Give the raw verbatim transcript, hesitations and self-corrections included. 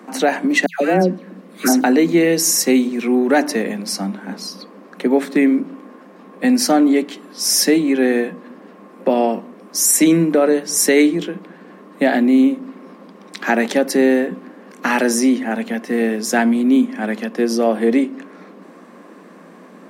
مطرح می شود مسئله سیرورت انسان هست که گفتیم انسان یک سیر با سین داره. سیر یعنی حرکت ارضی، حرکت زمینی، حرکت ظاهری.